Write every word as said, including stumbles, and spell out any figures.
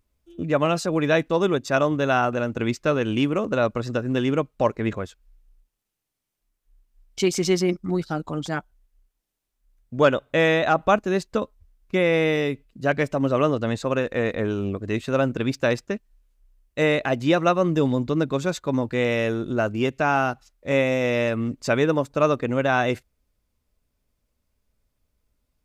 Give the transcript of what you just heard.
llamaron a la seguridad y todo y lo echaron de la, de la entrevista del libro, de la presentación del libro, porque dijo eso. Sí, sí, sí, sí, muy hardcore, o sea. Bueno, eh, aparte de esto, que ya que estamos hablando también sobre eh, el, lo que te he dicho de la entrevista este, eh, allí hablaban de un montón de cosas como que la dieta eh, se había demostrado que no era